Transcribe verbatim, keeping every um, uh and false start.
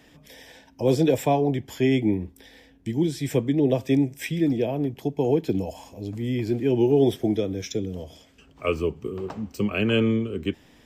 Aber es sind Erfahrungen, die prägen. Wie gut ist die Verbindung nach den vielen Jahren in die Truppe heute noch? Also wie sind Ihre Berührungspunkte an der Stelle noch? Also zum einen geht